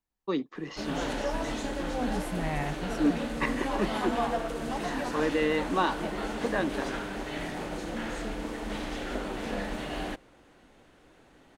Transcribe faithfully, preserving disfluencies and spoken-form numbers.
ごいプレッシャーですね。そうですね。うん、それでまあ普段から